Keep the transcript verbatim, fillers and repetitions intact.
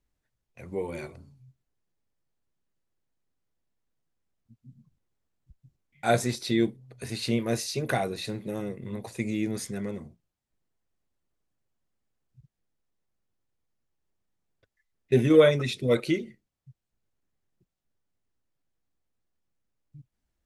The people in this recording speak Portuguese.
É boa ela. Assisti, o- assisti, mas assisti em casa. Assisti, não, não consegui ir no cinema, não. Você viu Ainda Estou Aqui?